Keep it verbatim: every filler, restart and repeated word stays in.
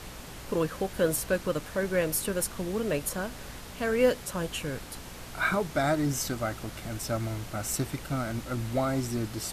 Roy Hawkins spoke with a program service coordinator, Harriet Teichert. How bad is cervical cancer among Pasifika, and, and why is there a